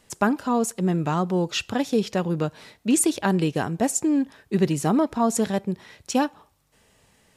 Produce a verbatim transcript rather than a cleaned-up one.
Im Bankhaus im Warburg spreche ich darüber, wie sich Anleger am besten über die Sommerpause retten. Tja,